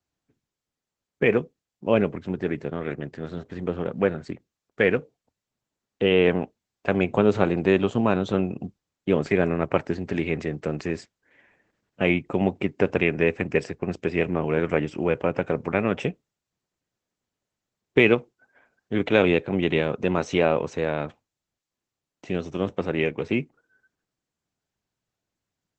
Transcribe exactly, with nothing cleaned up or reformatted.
Pero, bueno, porque es un meteorito, no, realmente no es una especie invasora. Bueno, sí, pero em, también cuando salen de los humanos son, digamos que ganan una parte de su inteligencia, entonces ahí como que tratarían de defenderse con una especie de armadura de los rayos U V para atacar por la noche, pero yo creo que la vida cambiaría demasiado, o sea, si a nosotros nos pasaría algo así,